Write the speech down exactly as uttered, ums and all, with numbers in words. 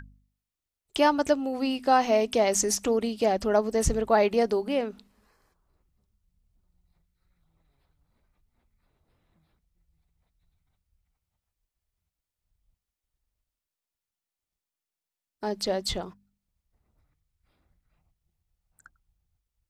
क्या मतलब मूवी का है, क्या ऐसे स्टोरी क्या है, थोड़ा बहुत ऐसे मेरे को आइडिया दोगे? अच्छा अच्छा।